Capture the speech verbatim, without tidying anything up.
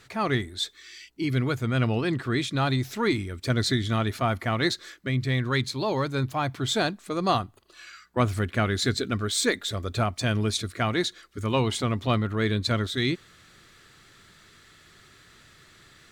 counties. Even with the minimal increase, ninety-three of Tennessee's ninety-five counties maintained rates lower than five percent for the month. Rutherford County sits at number six on the top ten list of counties with the lowest unemployment rate in Tennessee.